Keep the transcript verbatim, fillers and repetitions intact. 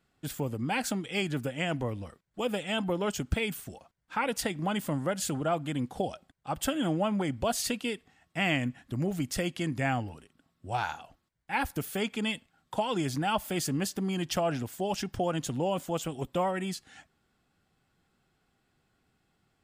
is for the maximum age of the Amber Alert, whether Amber Alerts are paid for, how to take money from register without getting caught, obtaining a one-way bus ticket, and the movie Taken downloaded. Wow. After faking it, Carly is now facing misdemeanor charges of false reporting to law enforcement authorities